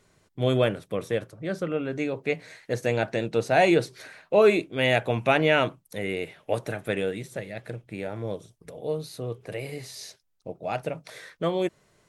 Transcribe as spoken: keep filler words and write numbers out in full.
Muy buenos, por cierto. Yo solo les digo que estén atentos a ellos. Hoy me acompaña eh, otra periodista, ya creo que llevamos dos o tres o cuatro. No muy.